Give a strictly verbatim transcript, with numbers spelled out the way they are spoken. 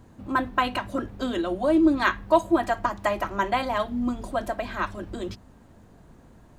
มันไปกับคนอื่นแล้วเว้ยมึงอ่ะก็ควรจะตัดใจจากมันได้แล้วมึงควรจะไปหาคนอื่น